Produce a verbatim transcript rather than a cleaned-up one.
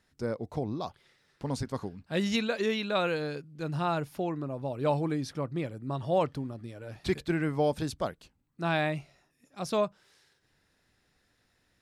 och kolla på någon situation. Jag gillar, jag gillar den här formen av V A R. Jag håller ju såklart med det. Man har tonat ner det. Tyckte du det var frispark? Nej. Alltså